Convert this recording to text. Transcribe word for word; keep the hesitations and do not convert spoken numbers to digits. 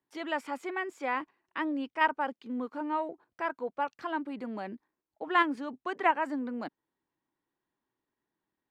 जेब्ला सासे मानसिया आंनि कार पार्किं मोखाङाव कारखौ पार्क खालामफैदोंमोन, अब्ला आं जोबोद रागा जोंदोंमोन।